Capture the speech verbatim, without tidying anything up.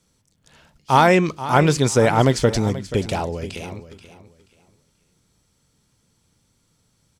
I'm I'm just gonna say I'm expecting like a big Galloway game.